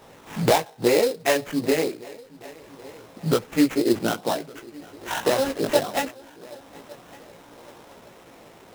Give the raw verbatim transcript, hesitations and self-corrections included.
Back then and today, the future is not bright. That's the challenge.